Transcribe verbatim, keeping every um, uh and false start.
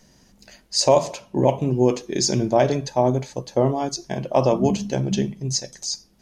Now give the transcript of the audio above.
Soft, rotten wood is an inviting target for termites and other wood-damaging insects.